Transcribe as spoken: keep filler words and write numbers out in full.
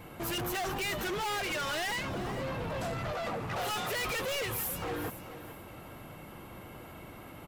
to tailgate to Mario, eh? Well, take this!